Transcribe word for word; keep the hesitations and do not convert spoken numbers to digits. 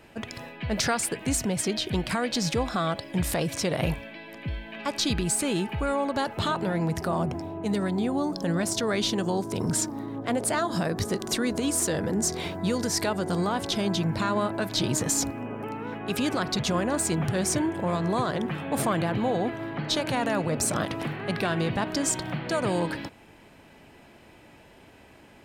and trust that this message encourages your heart and faith today. At G B C, we're all about partnering with God in the renewal and restoration of all things, and it's our hope that through these sermons, you'll discover the life-changing power of Jesus. If you'd like to join us in person or online, or find out more, check out our website at gymea baptist dot org.